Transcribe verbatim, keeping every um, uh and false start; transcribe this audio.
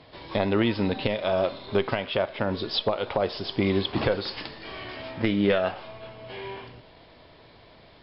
And the reason the can uh, the crankshaft turns at twice the speed is because the uh,